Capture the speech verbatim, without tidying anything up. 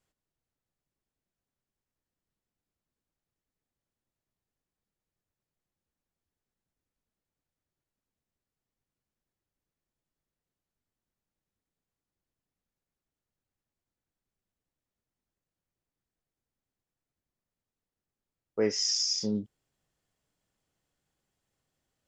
Pues